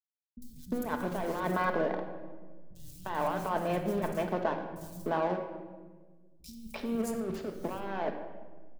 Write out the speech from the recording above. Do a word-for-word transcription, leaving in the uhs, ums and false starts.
พี่อยากเข้าใจวาดมากเลยแต่ว่าตอนนี้พี่ยังไม่เข้าใจแล้วพี่รู้สึกว่า